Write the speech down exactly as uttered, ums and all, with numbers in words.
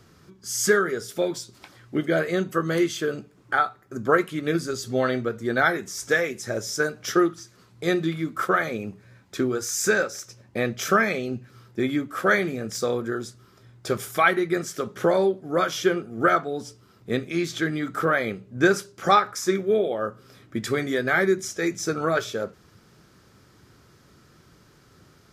serious, folks. We've got information out, breaking news this morning, but the United States has sent troops into Ukraine to assist and train the Ukrainian soldiers to fight against the pro-Russian rebels in eastern Ukraine. This proxy war between the United States and Russia